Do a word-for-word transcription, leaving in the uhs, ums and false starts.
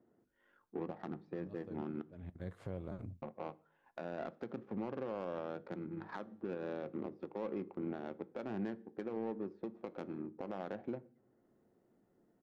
وراحة نفسية زي مناطق ما قلنا. جدا هناك فعلا. اه اه آه، افتكر في مرة كان حد آه، من اصدقائي، كنا كنت انا هناك وكده، وهو بالصدفة كان طالع رحلة.